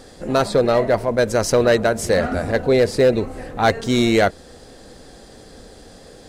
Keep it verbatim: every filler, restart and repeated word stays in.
Nacional de Alfabetização na Idade Certa, reconhecendo aqui a